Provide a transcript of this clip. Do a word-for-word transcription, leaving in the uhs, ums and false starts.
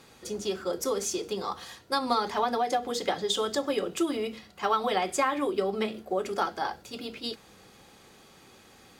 经济合作协定哦，那么台湾的外交部是表示说，这会有助于台湾未来加入由美国主导的 T P P。